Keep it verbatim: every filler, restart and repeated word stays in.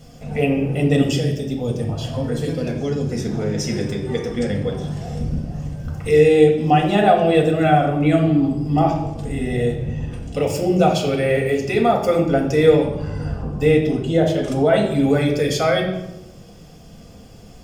en, en denunciar este tipo de temas. Con respecto al acuerdo, ¿qué se puede decir de este, de este primer encuentro? Eh, mañana voy a tener una reunión más eh, profunda sobre el tema. Fue un planteo de Turquía hacia Uruguay, y Uruguay, ustedes saben,